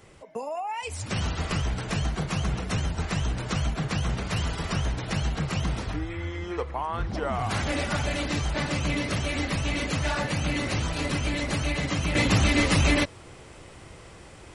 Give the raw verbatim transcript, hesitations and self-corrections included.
Boys! The Panja.